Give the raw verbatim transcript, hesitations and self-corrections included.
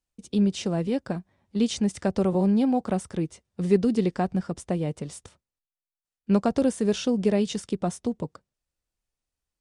имя человека, личность которого он не мог раскрыть ввиду деликатных обстоятельств, но который совершил героический поступок,